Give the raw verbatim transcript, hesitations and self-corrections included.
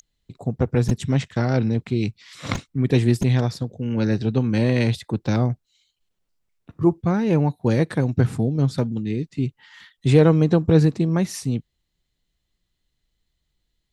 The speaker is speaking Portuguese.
e compra presentes mais caros, né? Porque muitas vezes tem relação com um eletrodoméstico e tal. Pro pai é uma cueca, é um perfume, é um sabonete. Geralmente é um presente mais simples.